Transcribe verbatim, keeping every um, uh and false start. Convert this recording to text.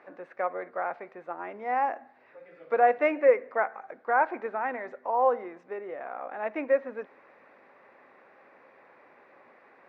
discovered graphic design yet. But I think that gra graphic designers all use video, and I think this is a